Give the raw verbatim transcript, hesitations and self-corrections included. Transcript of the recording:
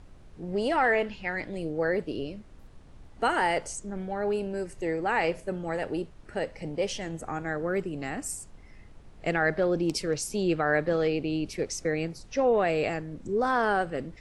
we are inherently worthy, but the more we move through life, the more that we put conditions on our worthiness and our ability to receive, our ability to experience joy and love and